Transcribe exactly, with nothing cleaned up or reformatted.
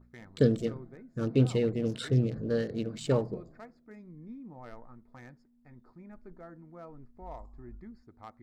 证件，然后并且有这种催眠的一种效果。